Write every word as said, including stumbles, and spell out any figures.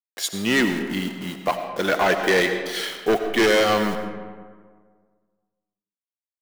New i I P A eller I P A. Och eh,